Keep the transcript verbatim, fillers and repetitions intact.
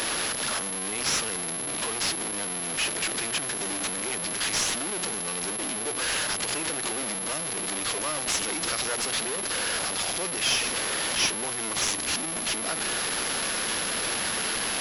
המוני ישראלים, כל הסוגים שפשוט היו שם כדי להתנגד, וחיסלו את הדבר הזה באיבו. התוכנית המקורית דיברה, ולכאורה צבאית, כך זה היה צריך להיות, על חודש שבו הם מחזיקים כמעט